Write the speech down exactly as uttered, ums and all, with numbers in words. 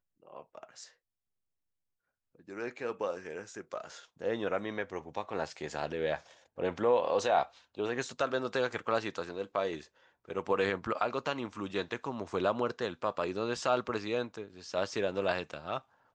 No, parce. Yo no he quedado para hacer este paso. De señora, a mí me preocupa con las que sale, vea. Por ejemplo, o sea, yo sé que esto tal vez no tenga que ver con la situación del país, pero por ejemplo, algo tan influyente como fue la muerte del Papa. ¿Y dónde está el presidente? Se está estirando la jeta, ¿ah?